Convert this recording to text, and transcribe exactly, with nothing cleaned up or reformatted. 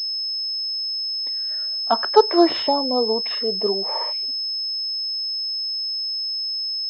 а кто твой самый лучший друг?